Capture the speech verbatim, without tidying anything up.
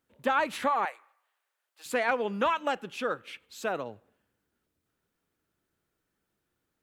Die trying to say, I will not let the church settle